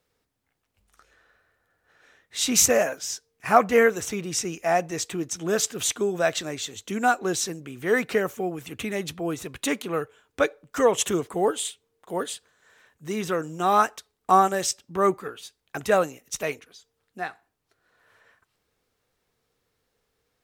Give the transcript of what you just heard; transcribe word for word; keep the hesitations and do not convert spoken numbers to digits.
She says, how dare the C D C add this to its list of school vaccinations? Do not listen. Be very careful with your teenage boys in particular, but girls too, of course. Of course. These are not honest brokers. I'm telling you, it's dangerous. Now,